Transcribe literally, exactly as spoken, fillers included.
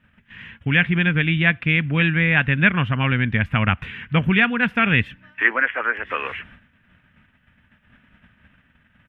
Julián Jiménez Velilla, que vuelve a atendernos amablemente hasta ahora. Don Julián, buenas tardes. Sí, buenas tardes a todos.